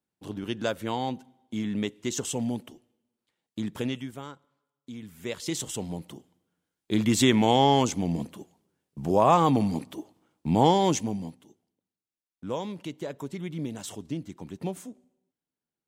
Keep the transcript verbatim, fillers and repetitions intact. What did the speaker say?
du riz, de la viande, il mettait sur son manteau. Il prenait du vin, il versait sur son manteau. Il disait, mange mon manteau, bois mon manteau, mange mon manteau. L'homme qui était à côté lui dit, mais Nasruddin, t'es complètement fou.